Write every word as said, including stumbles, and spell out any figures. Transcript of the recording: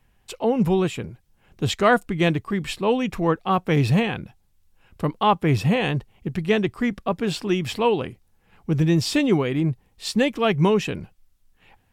its own volition, the scarf began to creep slowly toward Appe's hand. From Appe's hand it began to creep up his sleeve slowly, with an insinuating, snake-like motion.